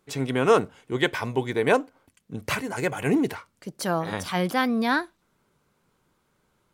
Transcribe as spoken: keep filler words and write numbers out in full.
챙기면은 이게 반복이 되면 탈이 나게 마련입니다. 그렇죠. 네. 잘 잤냐?